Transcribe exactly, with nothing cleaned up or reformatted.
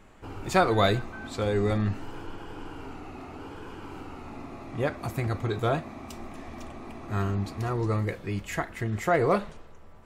It's out of the way, so um, yep, I think I put it there. And now we'll go and get the tractor and trailer